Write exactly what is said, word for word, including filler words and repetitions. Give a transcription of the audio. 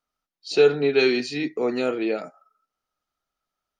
Zer nire bizi oinarria.